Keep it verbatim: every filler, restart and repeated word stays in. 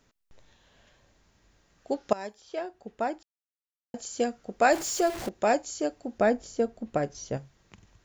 купаться купаться купаться купаться купаться купаться